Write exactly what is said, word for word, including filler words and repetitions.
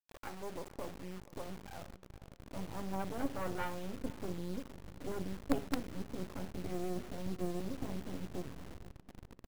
a mobile program point out, and another for line to police will be taken into consideration during sentencing.